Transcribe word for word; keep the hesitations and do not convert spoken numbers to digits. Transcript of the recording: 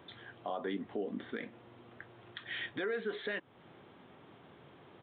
are the important thing. There is a sense